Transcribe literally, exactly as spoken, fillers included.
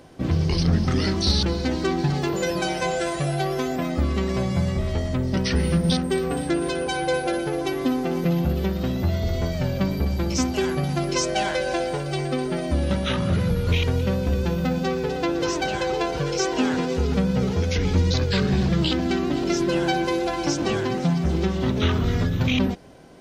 of the regrets, the dreams. Is there, is there, is there, is there, the dreams, the dreams. Is there, is there,